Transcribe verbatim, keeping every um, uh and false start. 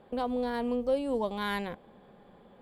ทำงานมึงก็อยู่กับงานอ่ะ